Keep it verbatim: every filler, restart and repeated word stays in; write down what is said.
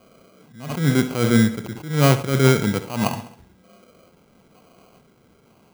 Nothing in this has been satisfactory in the summer.